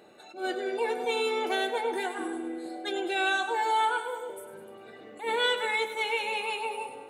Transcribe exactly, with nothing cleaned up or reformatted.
Wouldn't you think of a girl when a girl was everything?